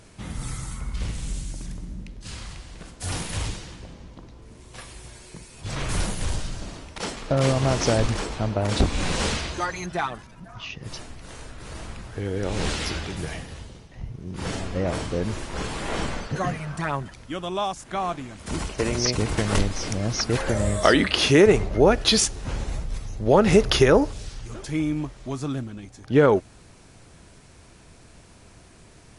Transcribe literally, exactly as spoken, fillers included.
Oh, I'm outside. I'm bad. Guardian down. Shit. Yeah, they all did, didn't they? Yeah, they all did. Guardian down. You're the last Guardian. Are you kidding me? Skip grenades. Yeah, skip grenades. Are you kidding? What? Just one hit kill? Your team was eliminated. Yo.